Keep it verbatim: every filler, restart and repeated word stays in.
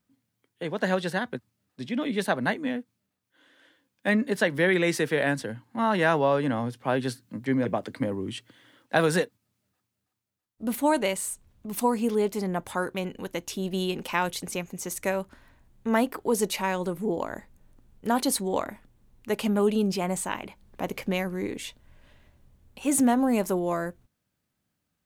hey, what the hell just happened? Did you know you just have a nightmare? And it's like very laissez-faire answer. Well, yeah, well, you know, it's probably just dreaming about the Khmer Rouge. That was it. Before this, before he lived in an apartment with a T V and couch in San Francisco, Mike was a child of war. Not just war, the Cambodian genocide by the Khmer Rouge. His memory of the war,